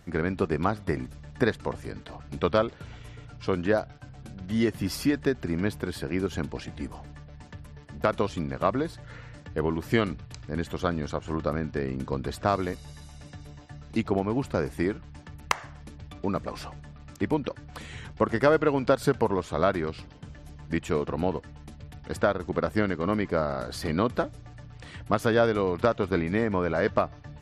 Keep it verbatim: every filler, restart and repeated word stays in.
incremento de más del tres por ciento. En total, son ya diecisiete trimestres seguidos en positivo. Datos innegables, evolución en estos años absolutamente incontestable y, como me gusta decir, un aplauso. Y punto. Porque cabe preguntarse por los salarios. Dicho de otro modo, ¿esta recuperación económica se nota? Más allá de los datos del INEM o de la EPA,